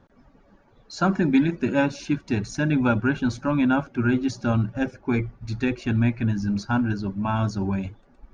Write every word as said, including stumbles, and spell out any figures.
Something beneath the Earth shifted, sending vibrations strong enough to register on earthquake detection mechanisms hundreds of miles away.